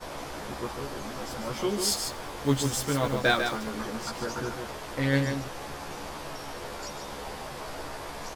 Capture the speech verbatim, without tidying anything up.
Marshals, which is a spin-off about Time Against, and